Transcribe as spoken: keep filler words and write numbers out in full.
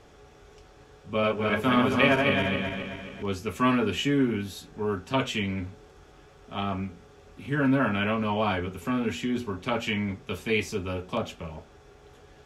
But what I found was happening was the front of the shoes were touching um, here and there, and I don't know why, but the front of the shoes were touching the face of the clutch pedal.